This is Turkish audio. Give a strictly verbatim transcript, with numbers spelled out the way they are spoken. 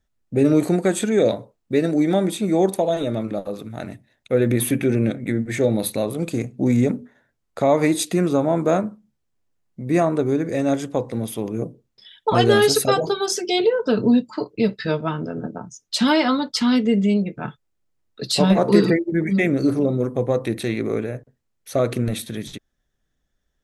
Benim uykumu kaçırıyor. Benim uyumam için yoğurt falan yemem lazım hani. Öyle bir süt ürünü gibi bir şey olması lazım ki uyuyayım. Kahve içtiğim zaman ben bir anda böyle bir enerji patlaması oluyor. O Nedense enerji sabah. patlaması geliyor da uyku yapıyor bende nedense. Çay ama çay dediğin gibi. Çay Papatya uy çayı gibi bir şey mi? Ihlamur papatya çayı gibi böyle sakinleştirici.